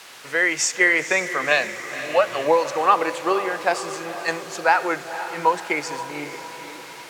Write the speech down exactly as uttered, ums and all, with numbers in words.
very scary thing for men. What in the world is going on? But it's really your intestines, and, and so that would, in most cases, need